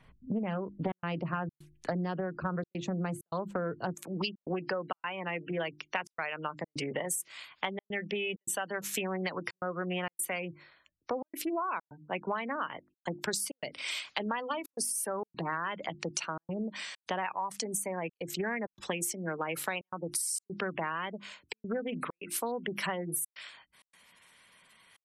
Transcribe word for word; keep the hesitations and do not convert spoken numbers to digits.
you know, then I'd have another conversation with myself, or a week would go by and I'd be like, that's right, I'm not going to do this. And then there'd be this other feeling that would come over me and I'd say, but what if you are? Like, why not? Like, pursue it. And my life was so bad at the time that I often say, like, if you're in a place in your life right now that's super bad, be really grateful, because